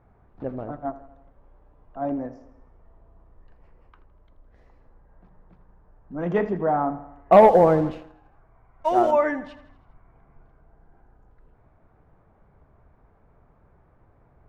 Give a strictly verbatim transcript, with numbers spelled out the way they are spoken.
Depan. Mana? Ines. I'm gonna get you, Brown. Oh, orange. Oh, Got orange. It.